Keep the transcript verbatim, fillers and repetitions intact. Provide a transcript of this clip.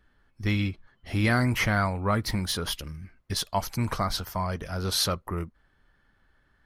The Hiyangchal writing system is often classified as a subgroup.